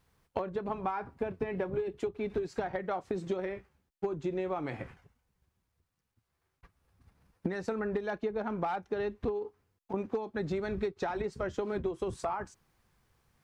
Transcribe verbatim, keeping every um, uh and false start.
और जब हम बात करते हैं डब्ल्यू एच ओ की तो इसका हेड ऑफिस जो है वो जिनेवा में है। नेल्सन मंडेला की अगर हम बात करें तो उनको अपने जीवन के चालीस वर्षों में दो सौ साठ